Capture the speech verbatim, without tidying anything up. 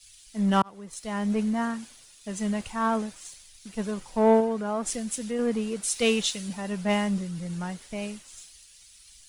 And notwithstanding that, as in a callous, because of cold all sensibility its station had abandoned in my face,